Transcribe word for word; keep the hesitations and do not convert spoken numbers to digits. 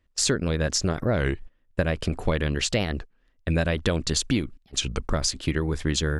Certainly that's not right. That I can quite understand, and that I don't dispute, answered the prosecutor with reserve.